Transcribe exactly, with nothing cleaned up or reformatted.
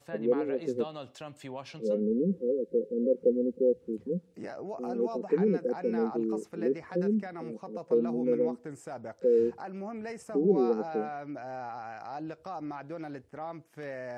ثاني مع الرئيس دونالد ترامب في واشنطن؟ الواضح أن أن القصف الذي حدث كان مخططا له من وقت سابق. المهم ليس هو اللقاء مع دونالد ترامب في